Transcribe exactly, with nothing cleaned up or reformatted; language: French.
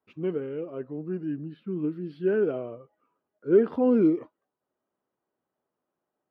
Schneider a conduit des missions officielles à l'étranger.